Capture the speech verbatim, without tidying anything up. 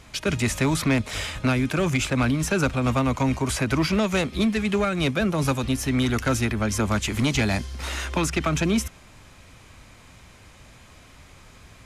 czterdziesty ósmy. Na jutro w Wiśle Malince zaplanowano konkurs drużynowy. Indywidualnie będą zawodnicy mieli okazję rywalizować w niedzielę. Polskie panczenistki